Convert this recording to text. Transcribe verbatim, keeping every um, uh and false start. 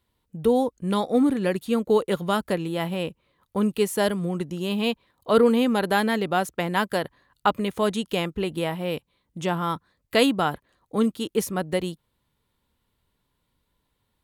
دو نوعمر لڑکیوں کو اغوا کر لیا ہے ان کے سر مونڈ دیے ہیں اور انہیں مردانہ لباس پہنا کر اپنے فوجی کیمپ لے گیا ہے جہاں کئی بار ان کی عصمت دری